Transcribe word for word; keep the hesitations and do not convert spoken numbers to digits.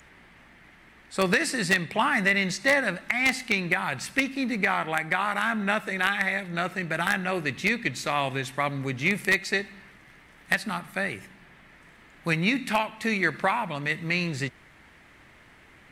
So this is implying that instead of asking God, speaking to God like, God, I'm nothing, I have nothing, but I know that you could solve this problem. Would you fix it? That's not faith. When you talk to your problem, it means that